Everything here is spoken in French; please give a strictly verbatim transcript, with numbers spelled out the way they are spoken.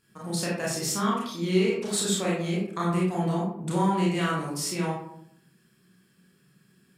Un concept assez simple qui est, pour se soigner, un dépendant doit en aider un autre. C'est en